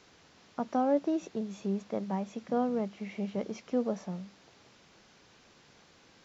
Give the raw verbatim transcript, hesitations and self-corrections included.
Authorities insist that bicycle registration is cumbersome.